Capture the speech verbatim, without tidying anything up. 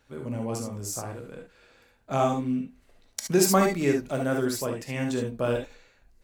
when I wasn't on this side of it. Um, this might be a, another slight tangent, but